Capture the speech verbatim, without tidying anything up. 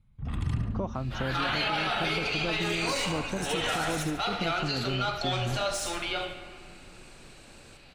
Kocham cię, dlatego najprawdopodobniej bo cierpię z powodu utraconego.